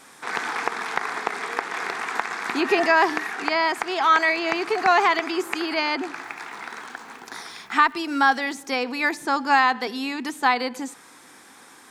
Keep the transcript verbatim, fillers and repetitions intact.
You can go, yes, we honor you. You can go ahead and be seated. Happy Mother's Day. We are so glad that you decided to